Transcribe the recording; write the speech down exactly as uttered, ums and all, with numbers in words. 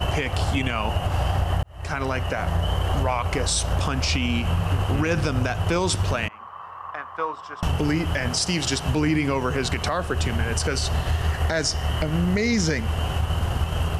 pick, you know, kind of like that raucous, punchy rhythm that Phil's playing, and Phil's just bleed, and Steve's just bleeding over his guitar for two minutes. Because as amazing